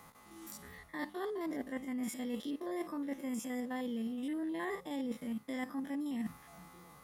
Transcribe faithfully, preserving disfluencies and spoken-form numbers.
Actualmente pertenece al equipo de competencia de baile junior elite de la compañía.